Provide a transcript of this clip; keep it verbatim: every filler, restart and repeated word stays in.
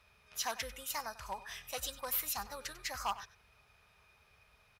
乔治低下了头，在经过思想斗争之后，